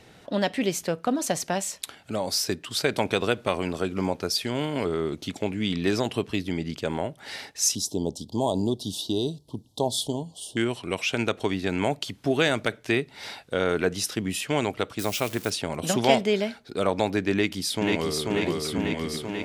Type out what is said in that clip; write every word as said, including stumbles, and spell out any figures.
On n'a plus les stocks. Comment ça se passe ? Alors, c'est, tout ça est encadré par une réglementation euh, qui conduit les entreprises du médicament systématiquement à notifier toute tension sur leur chaîne d'approvisionnement qui pourrait impacter euh, la distribution et donc la prise en charge des patients. Alors, dans souvent, quel délai ? Alors, dans des délais qui sont... Euh, qui sont, euh, qui sont, euh, qui sont